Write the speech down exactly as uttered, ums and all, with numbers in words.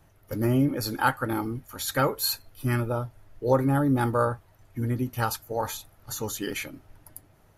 The name is an acronym for Scouts Canada Ordinary Member Unity Task Force Association.